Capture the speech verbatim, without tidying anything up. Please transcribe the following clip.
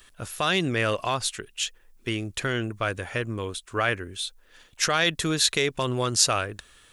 a fine male ostrich, being turned by the headmost riders, tried to escape on one side,